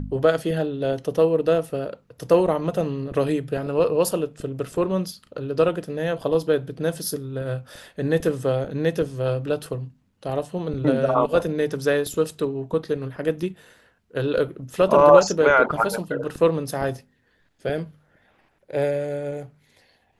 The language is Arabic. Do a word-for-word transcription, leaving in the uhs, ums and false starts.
وبقى فيها التطور ده، فالتطور عامة رهيب يعني. و- وصلت في البرفورمانس لدرجة ان هي خلاص بقت بتنافس ال- النيتف النيتف بلاتفورم. تعرفهم ال- اللغات اه النيتف زي سويفت وكوتلين والحاجات دي. الفلاتر اه دلوقتي بقت سمعت حاجة بتنافسهم في كده. البرفورمانس عادي. فاهم؟ آه